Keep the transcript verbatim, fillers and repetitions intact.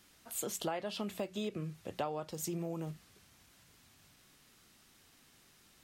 Das ist leider schon vergeben, bedauerte Simone.